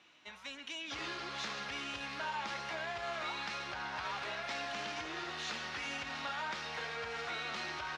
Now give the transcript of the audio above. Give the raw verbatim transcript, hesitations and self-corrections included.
And thinking you should be my girl. I've been thinking you should be my girl.